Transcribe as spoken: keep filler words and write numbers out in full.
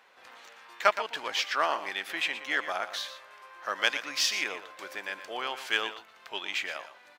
Coupled to a strong and efficient gearbox, hermetically sealed within an oil-filled pulley shell.